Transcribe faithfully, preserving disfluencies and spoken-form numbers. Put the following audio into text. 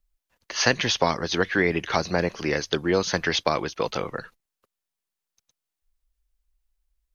The center spot was recreated cosmetically as the real center spot was built over.